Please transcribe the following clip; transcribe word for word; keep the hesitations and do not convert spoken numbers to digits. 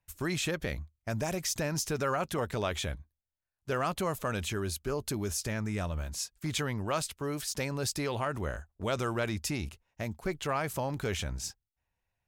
free shipping, and that extends to their outdoor collection. Their outdoor furniture is built to withstand the elements, featuring rust-proof stainless steel hardware, weather-ready teak, and quick-dry foam cushions.